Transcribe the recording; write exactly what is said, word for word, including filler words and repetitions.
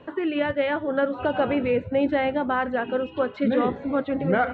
से लिया गया हुनर उसका कभी वेस्ट नहीं जाएगा, बाहर जाकर उसको अच्छे जॉब्स अपॉर्चुनिटी